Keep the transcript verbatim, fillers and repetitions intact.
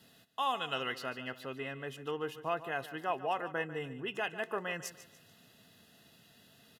On another exciting episode of the Animation Deliberation Podcast, we got waterbending, we got necromancy.